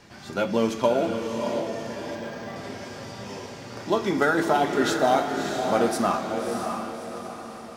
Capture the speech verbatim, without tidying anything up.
So that blows cold. Looking very factory stock, but it's not.